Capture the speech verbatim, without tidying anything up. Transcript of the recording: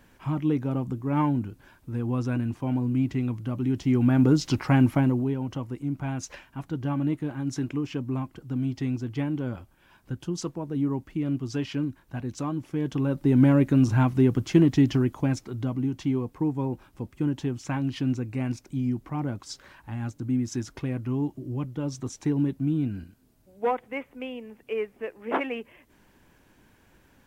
hardly got off the ground. There was an informal meeting of W T O members to try and find a way out of the impasse after Dominica and Saint Lucia blocked the meeting's agenda. The two support the European position that it's unfair to let the Americans have the opportunity to request W T O approval for punitive sanctions against E U products. I asked the B B C's Claire Dole, what does the stalemate mean? What this means is that really